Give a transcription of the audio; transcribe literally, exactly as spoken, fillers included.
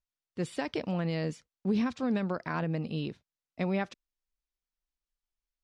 The second one is we have to remember Adam and Eve, and we have to